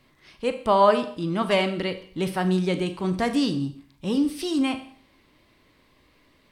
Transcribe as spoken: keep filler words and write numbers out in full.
E poi in novembre le famiglie dei contadini e infine